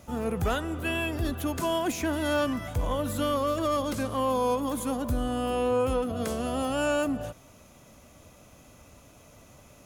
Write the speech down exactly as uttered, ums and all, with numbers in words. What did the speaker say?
در بند تو باشم آزاد آزادم.